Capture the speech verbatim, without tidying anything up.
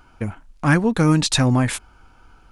I will go and tell my f-